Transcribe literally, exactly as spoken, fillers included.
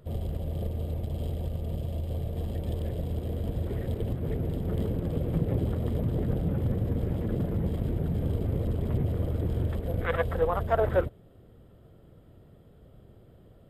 Buenas tardes.